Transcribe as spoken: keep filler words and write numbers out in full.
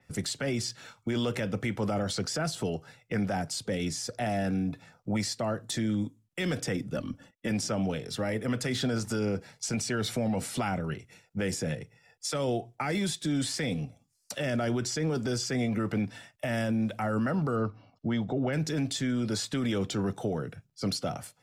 space, we look at the people that are successful in that space and we start to imitate them in some ways, right? Imitation is the sincerest form of flattery, they say. So I used to sing, and I would sing with this singing group. And, and I remember we went into the studio to record some stuff.